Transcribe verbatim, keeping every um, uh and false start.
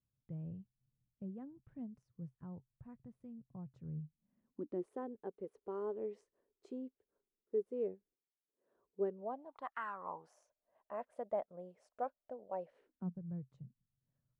day, a young prince was out practicing archery with the son of his father's chief vizier, when one of the arrows accidentally struck the wife of a merchant,